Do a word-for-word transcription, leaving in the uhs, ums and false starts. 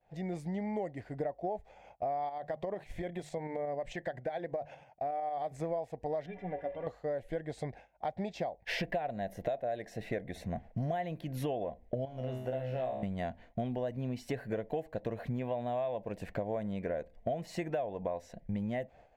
один из немногих игроков, о которых Фергюсон вообще когда-либо отзывался положительно, которых Фергюсон отмечал. Шикарная цитата Алекса Фергюсона. «Маленький Дзола, он раздражал меня. Он был одним из тех игроков, которых не волновало, против кого они играют. Он всегда улыбался. Меня